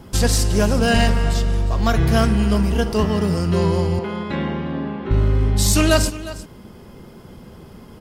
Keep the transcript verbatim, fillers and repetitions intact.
Se esquí a lo lejos va marcando mi retorno. Son las